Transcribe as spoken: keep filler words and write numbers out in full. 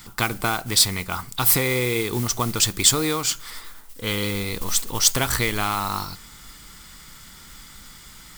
Carta de Séneca. Hace unos cuantos episodios eh, os, os traje la